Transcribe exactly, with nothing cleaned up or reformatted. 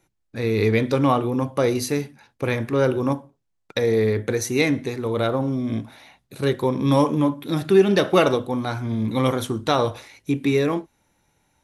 eh, eventos, no, algunos países, por ejemplo, de algunos eh, presidentes lograron, recon- no, no, no estuvieron de acuerdo con las, con los resultados y pidieron